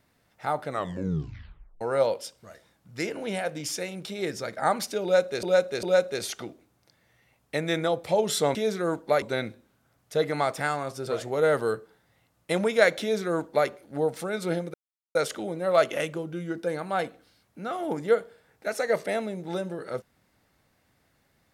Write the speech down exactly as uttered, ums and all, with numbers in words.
How can I move? Or else. Right. Then we have these same kids, like, I'm still at this, let this, let this school. And then they'll post some kids that are like, then taking my talents to such right. whatever. And we got kids that are like, we're friends with him at that school, and they're like, hey, go do your thing. I'm like, no, you're that's like a family member of